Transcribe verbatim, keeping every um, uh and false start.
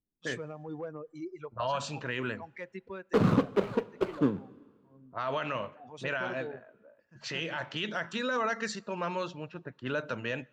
Sí. Suena muy bueno. ¿Y, y lo no, es increíble. ¿Con qué tipo de tequila? tequila? ¿Con, con, ah, bueno, mira, eh, sí, aquí, aquí la verdad que sí tomamos mucho tequila también.